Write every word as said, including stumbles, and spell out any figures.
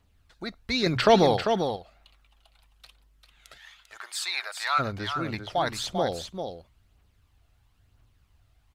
We'd be in trouble. In trouble. You can see that the island is really quite small. small.